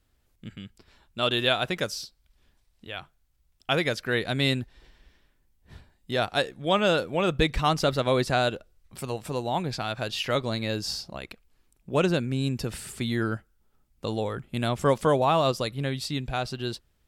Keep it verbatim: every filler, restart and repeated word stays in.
Mm-hmm. No, dude. Yeah, I think that's. Yeah, I think that's great. I mean, yeah, I, one of one of the big concepts I've always had for the for the longest time I've had struggling is like, what does it mean to fear the Lord? You know, for for a while I was like, you know, you see in passages